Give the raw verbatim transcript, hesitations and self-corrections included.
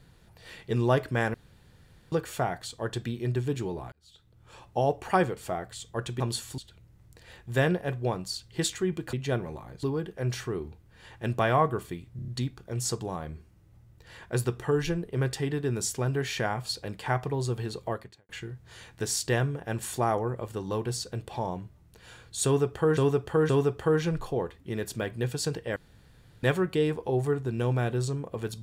In like manner, public facts are to be individualized. All private facts are to become fluid. Then at once history becomes generalized, fluid and true, and biography deep and sublime. As the Persian imitated in the slender shafts and capitals of his architecture the stem and flower of the lotus and palm, so the, Pers so the, Pers so the Persian court in its magnificent era never gave over the nomadism of its